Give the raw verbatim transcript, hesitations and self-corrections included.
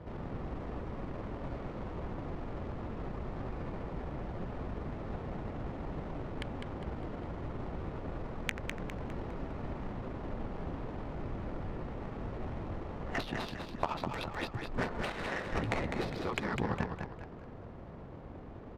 It's just awesome for some reason. This is so terrible.